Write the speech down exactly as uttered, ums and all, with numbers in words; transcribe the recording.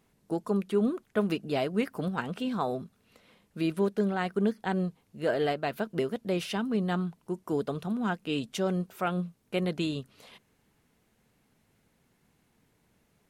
của công chúng trong việc giải quyết khủng hoảng khí hậu. Vị vua tương lai của nước Anh gợi lại bài phát biểu cách đây sáu mươi năm của cựu Tổng thống Hoa Kỳ John Frank Kennedy